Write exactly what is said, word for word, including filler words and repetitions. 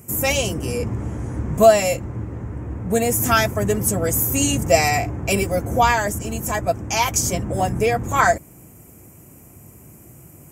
saying it. But when it's time for them to receive that, and it requires any type of action on their part,